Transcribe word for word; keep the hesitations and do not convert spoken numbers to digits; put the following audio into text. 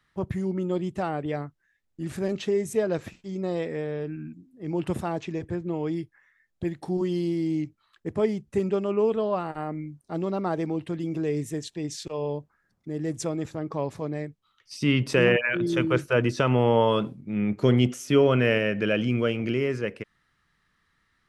po' più minoritaria. Il francese alla fine eh, è molto facile per noi, per cui... E poi tendono loro a, a non amare molto l'inglese spesso nelle zone francofone. Sì, c'è, quindi... c'è questa, diciamo, cognizione della lingua inglese che